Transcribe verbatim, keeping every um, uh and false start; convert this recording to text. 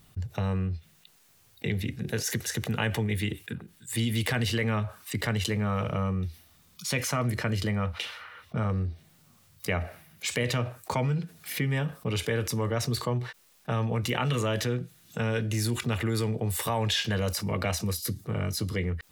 ähm, irgendwie, es gibt, es gibt einen Punkt, irgendwie, wie, wie kann ich länger, wie kann ich länger ähm, Sex haben, wie kann ich länger ähm, ja, später kommen, vielmehr, oder später zum Orgasmus kommen. Ähm, und die andere Seite, äh, die sucht nach Lösungen, um Frauen schneller zum Orgasmus zu, äh, zu bringen.